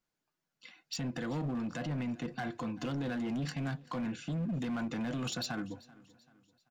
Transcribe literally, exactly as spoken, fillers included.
Se entregó voluntariamente al control del alienígena con el fin de mantenerlos a salvo.